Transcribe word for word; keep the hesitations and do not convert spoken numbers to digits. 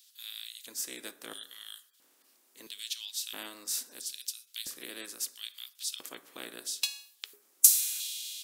uh, you can see that there are individual sounds. It's, it's basically it is a sprite map. So if I play this,